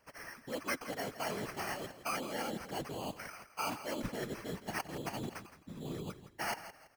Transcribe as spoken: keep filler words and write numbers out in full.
With the Twitter Fireside on your own schedule, offering services that delight you.